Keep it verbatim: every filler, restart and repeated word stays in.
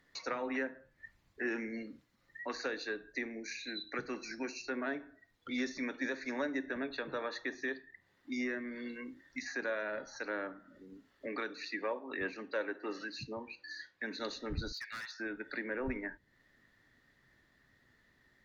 Austrália, um, ou seja, temos para todos os gostos também, e acima de tudo a Finlândia também, que já me estava a esquecer, e, um, e será, será um grande festival, é juntar a todos esses nomes, temos nossos nomes nacionais de, de primeira linha.